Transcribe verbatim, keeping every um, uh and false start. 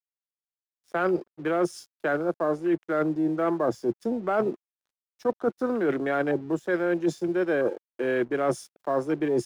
Sen biraz kendine fazla yüklendiğinden bahsettin. Ben çok katılmıyorum. Yani bu sene öncesinde de, eee, biraz fazla bir